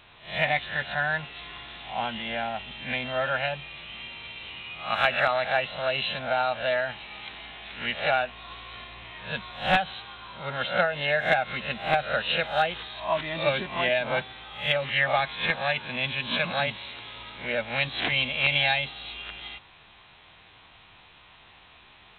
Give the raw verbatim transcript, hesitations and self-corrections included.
extra turn on the uh, main rotor head. A hydraulic isolation valve there. We've got the test, when we're starting the aircraft, we can test our chip lights. Oh, the engine both, chip lights? Yeah, both tail gearbox chip lights and engine chip lights. We have windscreen anti-ice